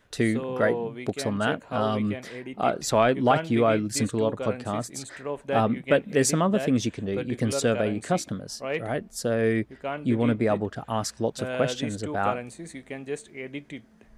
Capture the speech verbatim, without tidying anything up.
two so great books on that. Um, uh, so I, you like you, I listen to a lot of podcasts, um, but there's some other things you can do. You can survey your customers, right? right? So you, you want to be able to ask lots of questions uh, about you can just edit it.